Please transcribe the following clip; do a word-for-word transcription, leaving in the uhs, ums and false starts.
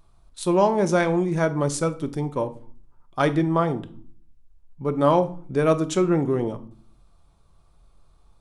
So long as I only had myself to think of, I didn't mind. But now there are the children growing up.